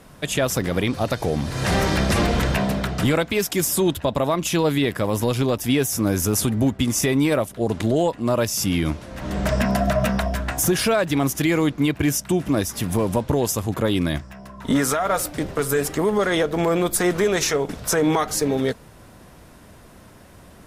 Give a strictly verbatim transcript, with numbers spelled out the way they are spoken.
Часа говорим о таком. Европейский суд по правам человека возложил ответственность за судьбу пенсионеров ОРДЛО на Россию. США демонстрируют неприступность в вопросах України. І зараз під президентські вибори, я думаю, ну це єдине, що цей максимум,